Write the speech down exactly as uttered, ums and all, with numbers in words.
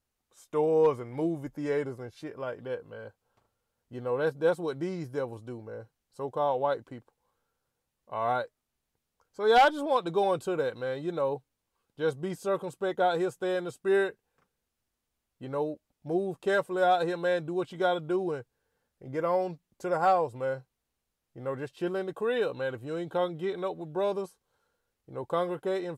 stores and movie theaters and shit like that, man. You know, that's that's what these devils do, man. So-called white people. All right. So, yeah, I just wanted to go into that, man. You know, just be circumspect out here, stay in the spirit. You know, move carefully out here, man. Do what you got to do and, and get on to the house, man. You know, just chill in the crib, man. If you ain't congregating up with brothers, you know, congregate in,